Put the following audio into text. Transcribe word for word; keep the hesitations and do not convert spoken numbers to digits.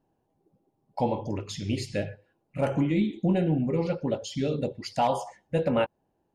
Com a col·leccionista recollí una nombrosa col·lecció de postals de temàtica.